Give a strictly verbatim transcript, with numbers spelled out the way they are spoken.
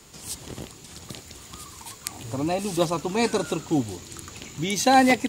Karena ini udah satu meter terkubur. Bisanya kita